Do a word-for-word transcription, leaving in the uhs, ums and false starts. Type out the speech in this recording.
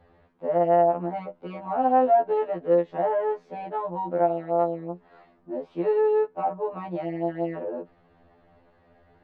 Permettez-moi la belle de chasser dans vos bras, monsieur, par vos manières.